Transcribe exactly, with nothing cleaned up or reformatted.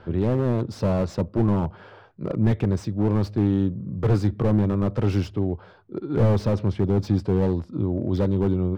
vrijeme sa, sa puno neke nesigurnosti, brzih promjena na tržištu. Evo sad smo svjedoci isto jel, u zadnjih godinu